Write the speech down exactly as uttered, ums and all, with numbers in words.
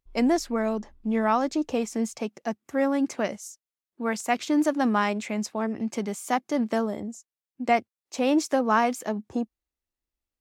In this world, neurology cases take a thrilling twist, where sections of the mind transform into deceptive villains that change the lives of people.